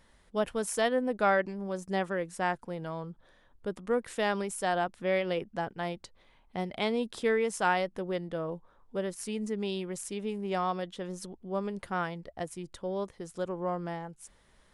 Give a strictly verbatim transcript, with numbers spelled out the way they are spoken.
What was said in the garden was never exactly known, but the Brooke family sat up very late that night, and any curious eye at the window would have seen to me receiving the homage of his womankind as he told his little romance.